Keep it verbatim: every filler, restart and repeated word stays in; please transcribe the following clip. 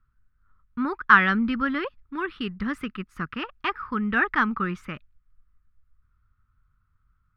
মোক আৰাম দিবলৈ মোৰ সিদ্ধ চিকিৎসকে এক সুন্দৰ কাম কৰিছে।